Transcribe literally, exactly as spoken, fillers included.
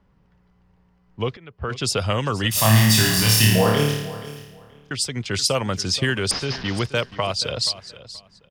Looking to purchase a home or refinance your existing mortgage? Your Signature Settlements is here to assist you with that process.